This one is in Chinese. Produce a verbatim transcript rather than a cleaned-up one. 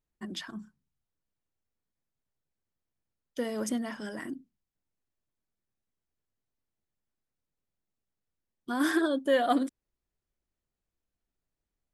蛮长。对，我现在荷兰。啊，对哦，